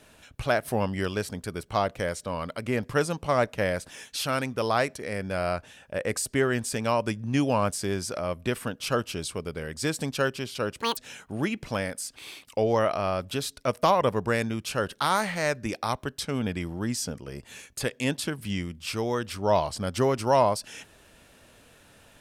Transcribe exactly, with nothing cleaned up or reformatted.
platform you're listening to this podcast on. Again, Prism Podcast, shining the light and uh, experiencing all the nuances of different churches, whether they're existing churches, church plants, replants, or uh, just a thought of a brand new church. I had the opportunity recently to interview George Ross. Now, George Ross